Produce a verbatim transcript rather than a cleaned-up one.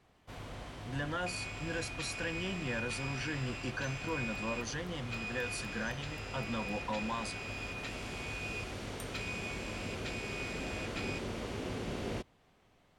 Для нас нераспространение, разоружение и контроль над вооружениями являются гранями одного алмаза.